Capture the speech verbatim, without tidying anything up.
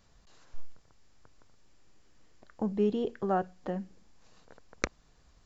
убери латте